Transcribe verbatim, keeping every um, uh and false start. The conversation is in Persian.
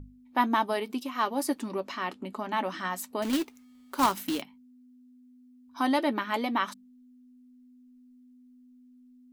و مواردی که حواستون رو پرت میکنه رو حذف کنید کافیه. حالا به محل مخصوص